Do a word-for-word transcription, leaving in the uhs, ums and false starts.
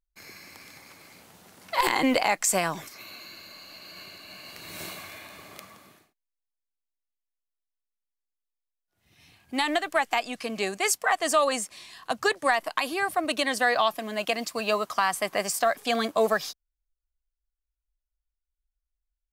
And exhale. Now, another breath that you can do. This breath is always a good breath. I hear from beginners very often when they get into a yoga class that they start feeling overheated.